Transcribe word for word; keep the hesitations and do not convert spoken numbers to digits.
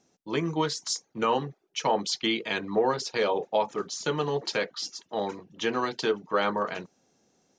Linguists Noam Chomsky and Maurice Hale authored seminal texts on generative grammar and